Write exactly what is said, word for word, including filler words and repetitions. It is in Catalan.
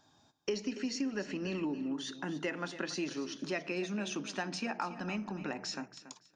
És difícil definir l'humus en termes precisos, ja que és una substància altament complexa.